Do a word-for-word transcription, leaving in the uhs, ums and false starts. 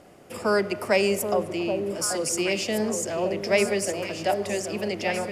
Heard the cries of the associations, all the drivers and conductors, even the general